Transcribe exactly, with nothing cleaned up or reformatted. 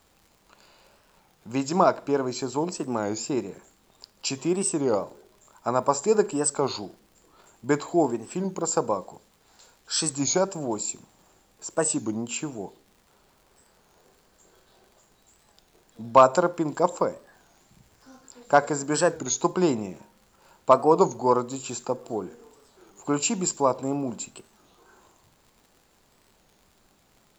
ведьмак первый сезон седьмая серия. четыре сериал. А напоследок я скажу. Бетховен, фильм про собаку. шестьдесят восемь. Спасибо, ничего. Баттерпин кафе. Как избежать преступления. Погода в городе Чистополе. Включи бесплатные мультики.